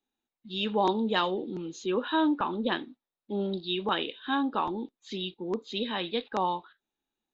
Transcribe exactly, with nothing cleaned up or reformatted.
以往有唔少香港人誤以為香港自古只係一個